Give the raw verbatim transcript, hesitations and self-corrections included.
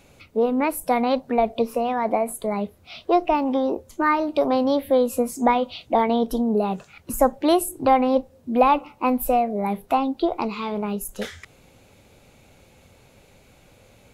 We must donate blood to save others' life. You can give smile to many faces by donating blood. So please donate blood and save life. Thank you and have a nice day.